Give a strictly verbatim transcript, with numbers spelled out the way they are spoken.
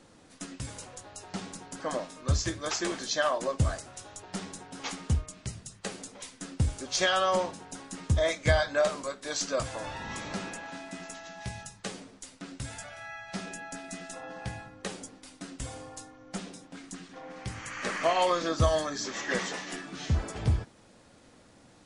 Come on, let's see. Let's see what the channel look like. The channel ain't got nothing but this stuff on it. Paul is his only subscription.